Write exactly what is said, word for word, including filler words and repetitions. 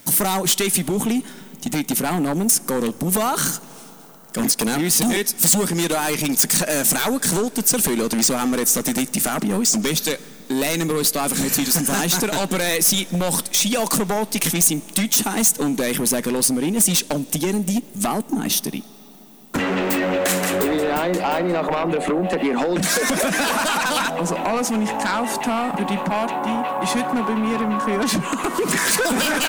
Frau Steffi Buchli, die dritte Frau namens Carole Bouvard. Ganz genau. Wir wissen nicht, versuchen wir da eigentlich eine Frauenquote zu erfüllen? Oder wieso haben wir jetzt da die dritte Frau bei uns? Am besten lehnen wir uns da einfach nicht aus dem Fenster. Aber äh, sie macht Skiakrobatik, wie es im Deutsch heisst. Und äh, ich würde sagen, hören wir rein. Sie ist amtierende Weltmeisterin. Eine, eine nach dem anderen Front hat ihr Holz. Also alles, was ich gekauft habe für die Party, ist heute noch bei mir im Kühlschrank.